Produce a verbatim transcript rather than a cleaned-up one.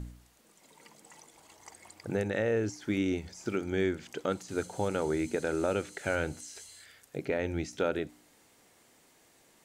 And then as we sort of moved onto the corner where you get a lot of currents, again we started